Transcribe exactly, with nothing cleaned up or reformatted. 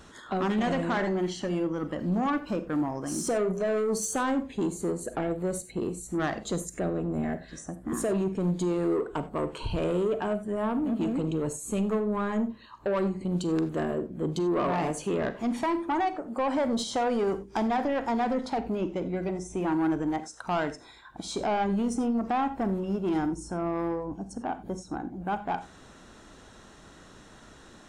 Okay. On another card, I'm going to show you a little bit more paper molding. So those side pieces are this piece, right? Just going there. Just like that. So you can do a bouquet of them. Mm-hmm. You can do a single one, or you can do the the duo right. as here. In fact, why don't I go ahead and show you another another technique that you're going to see on one of the next cards, uh, using about the medium. So it's about this one, about that.